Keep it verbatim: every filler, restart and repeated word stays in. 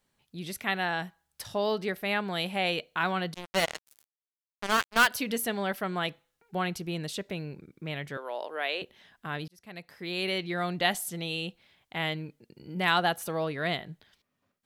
you just kind of told your family, hey, I want to do this. Not, not too dissimilar from like wanting to be in the shipping manager role, right? Uh, you just kind of created your own destiny, and now that's the role you're in.